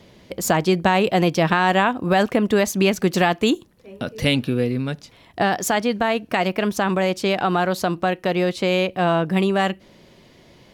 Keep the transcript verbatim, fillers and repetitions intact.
સાજિદભાઈ અને જહારા, welcome to SBS Gujarati. Thank you very much. સાજિદભાઈ કાર્યક્રમ સાંભળે છે, અમારો સંપર્ક કર્યો છે ઘણીવાર.